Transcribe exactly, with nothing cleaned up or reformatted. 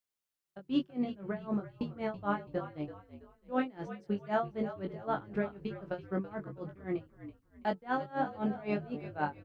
a beacon in the realm of female bodybuilding. Join us as we delve into Adela Andrejevicova's remarkable journey. Adela Andrejevikova,